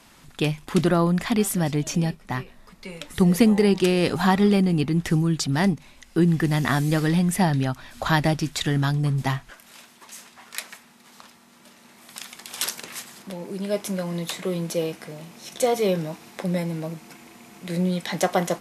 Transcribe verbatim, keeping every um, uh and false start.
함께 부드러운 카리스마를 지녔다. 동생들에게 화를 내는 일은 드물지만 은근한 압력을 행사하며 과다 지출을 막는다. 뭐 은희 같은 경우는 주로 이제 그 식자재 막 보면은 막 눈이 반짝반짝